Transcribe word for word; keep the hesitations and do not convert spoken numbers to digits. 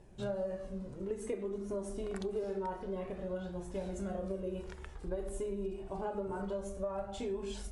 že v blízkej budúcnosti budeme mať nejaké príležitosti, aby sme robili veci ohľadom manželstva, či už s